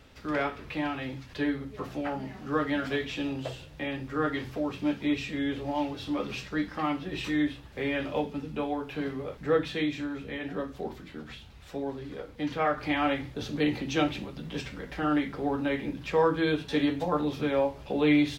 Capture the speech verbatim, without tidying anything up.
throughout the county to perform drug interdictions and drug enforcement issues, along with some other street crimes issues, and open the door to uh, drug seizures and drug forfeitures for the uh, entire county. This will be in conjunction with the district attorney coordinating the charges, City of Bartlesville, police,